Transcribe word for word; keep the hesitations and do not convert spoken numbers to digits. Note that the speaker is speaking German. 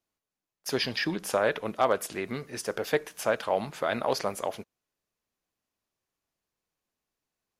Zwischen Schulzeit und Arbeitsleben ist der perfekte Zeitraum für einen Auslandsaufenthalt.